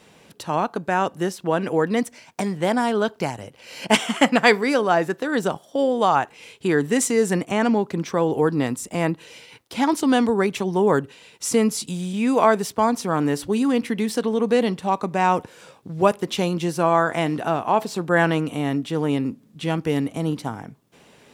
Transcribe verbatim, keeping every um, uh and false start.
talk about this one ordinance, and then I looked at it and I realized that there is a whole lot here. This is an animal control ordinance. And Councilmember Rachel Lord, since you are the sponsor on this, will you introduce it a little bit and talk about what the changes are? And uh, Officer Browning and Jillian, jump in anytime.